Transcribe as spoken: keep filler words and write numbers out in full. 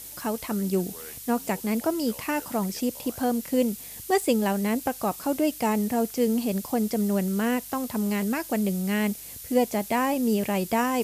เขาทำอยู่นอกจากนั้นก็มีค่าครองชีพที่เพิ่มขึ้นเมื่อสิ่งเหล่านั้นประกอบเข้าด้วยกันเราจึงเห็นคนจำนวนมากต้องทำงานมากกว่าหนึ่งงานเพื่อจะได้มีรายได้